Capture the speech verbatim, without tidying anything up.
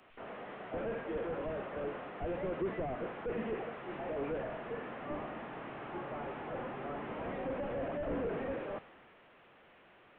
I just want to do that. That was it.